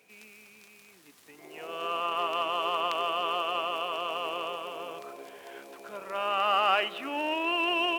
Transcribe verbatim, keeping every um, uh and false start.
В краю